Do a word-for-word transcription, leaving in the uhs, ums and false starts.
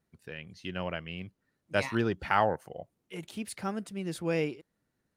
things. You know what I mean? That's yeah. really powerful. It keeps coming to me this way.